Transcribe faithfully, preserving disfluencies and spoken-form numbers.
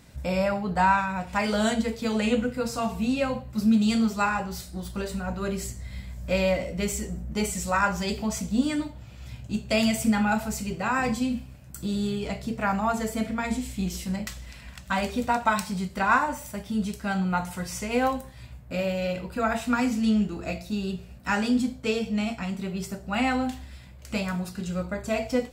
é o da Tailândia, que eu lembro que eu só via os meninos lá, dos, os colecionadores é, desse, desses lados aí conseguindo, e tem assim na maior facilidade, e aqui pra nós é sempre mais difícil, né? Aí aqui tá a parte de trás, aqui indicando Not For Sale. É, o que eu acho mais lindo é que, além de ter, né, a entrevista com ela, tem a música Diva Protected,